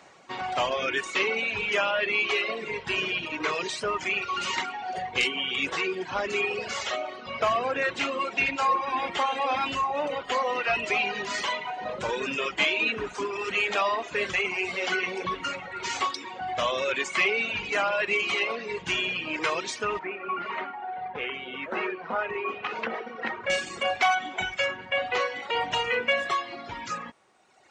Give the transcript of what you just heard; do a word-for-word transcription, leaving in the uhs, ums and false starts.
और से यारी ये दिनो छवि এই দিনখানি তরে যদি নপাঙো পরাণবি কোনদিন ফুরি নফেলে তোর সেই ইয়ারি এই দিনর ছবি এই দিনখানি